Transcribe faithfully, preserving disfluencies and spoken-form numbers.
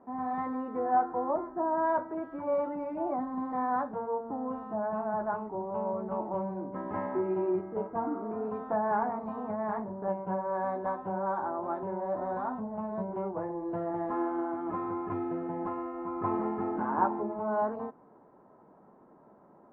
Ani de costa pikiri na goku sarang gonoon isi kami tanian sasana kawan ang gawana aku